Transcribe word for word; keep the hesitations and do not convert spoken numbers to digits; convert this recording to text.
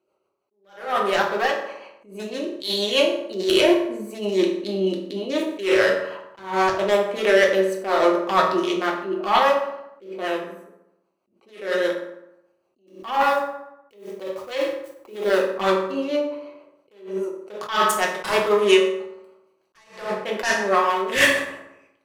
Letter on the alphabet. Z, E, E, Z, E, E, theater. Uh, and then theater is spelled R E, not E R, because theater E R is the click, theater R E is the concept, I believe. I don't think I'm wrong.